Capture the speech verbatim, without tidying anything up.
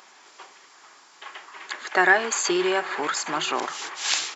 вторая серия форс мажор